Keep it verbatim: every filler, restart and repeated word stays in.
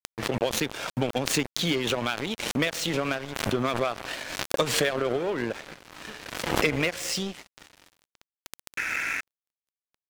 compenser. Bon, on sait qui est Jean-Marie. Merci Jean-Marie de m'avoir offert le rôle. Et merci